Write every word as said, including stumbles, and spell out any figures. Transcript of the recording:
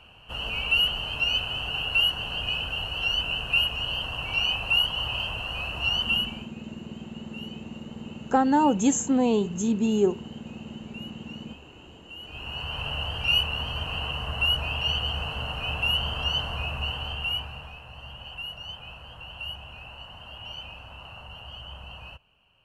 Канал Дисней, дебил.